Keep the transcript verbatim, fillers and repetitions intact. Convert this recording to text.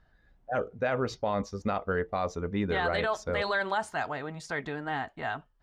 that, that response is not very positive either. Yeah, right? they don't. So, they learn less that way when you start doing that. Yeah.